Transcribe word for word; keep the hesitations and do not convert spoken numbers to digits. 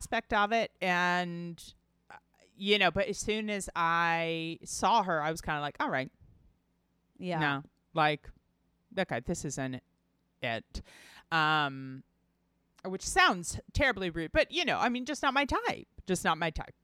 aspect of it. And, you know, but as soon as I saw her, I was kind of like, all right. Yeah. No, like, okay, this isn't it. Um, which sounds terribly rude, but, you know, I mean, just not my type. Just not my type.